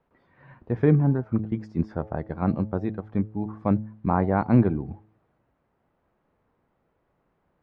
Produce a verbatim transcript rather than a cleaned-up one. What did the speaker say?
Der Film handelt von Kriegsdienstverweigerern und basiert auf dem Buch von Maya Angelou.